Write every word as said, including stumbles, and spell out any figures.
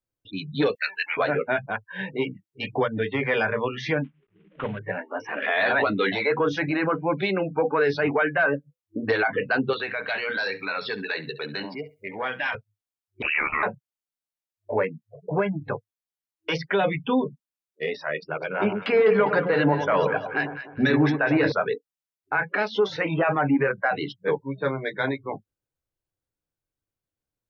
idiotas de Nueva York. y, y cuando llegue la revolución, ¿cómo te las vas a arreglar? Eh, cuando llegue conseguiremos por fin un poco de esa igualdad de la que tanto se cacareó en la Declaración de la Independencia. Igualdad. Cuento, cuento. Esclavitud. Esa es la verdad. ¿Y qué es lo que tenemos ahora? Me gustaría saber. ¿Acaso se llama libertad esto? Escúchame, mecánico.